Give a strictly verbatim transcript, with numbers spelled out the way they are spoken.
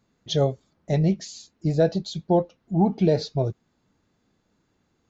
The advantage of N X is that it supports rootless mode.